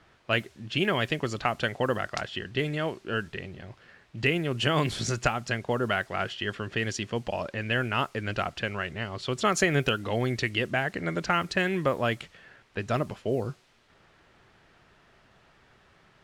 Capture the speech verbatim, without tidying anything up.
Like Geno, I think was a top ten quarterback last year. Daniel or Daniel, Daniel Jones was a top ten quarterback last year from fantasy football, and they're not in the top ten right now. So it's not saying that they're going to get back into the top ten, but like they've done it before.